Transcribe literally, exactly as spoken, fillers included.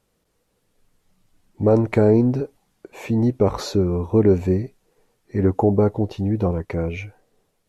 Mankind finit par se relever et le combat continue dans la cage.